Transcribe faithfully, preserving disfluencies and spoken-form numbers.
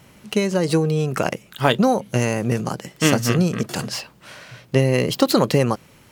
経済常任委員会の、はいえー、メンバーで視察に行ったんですよ、うんうんうん、で一つのテーマ